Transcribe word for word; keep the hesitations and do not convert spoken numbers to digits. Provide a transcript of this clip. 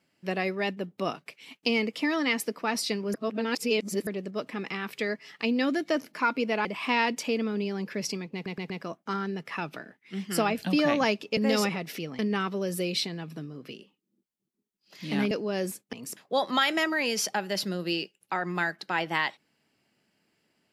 that I read the book. And Carolyn asked the question, was Open Odyssey, or did the book come after? I know that the copy that I'd had Tatum O'Neal and Christy McNichol on the cover. Mm-hmm. So I feel okay. like, it, no, I had feeling, a novelization of the movie. Yeah. And it was... Well, my memories of this movie are marked by that